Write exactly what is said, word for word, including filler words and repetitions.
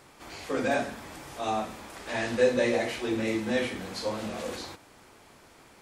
for them. Uh, and then they actually made measurements on those.